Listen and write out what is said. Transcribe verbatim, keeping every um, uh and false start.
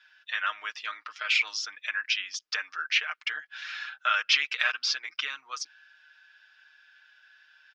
And I'm with Young Professionals and Energy's Denver chapter. Uh, Jake Adamson again was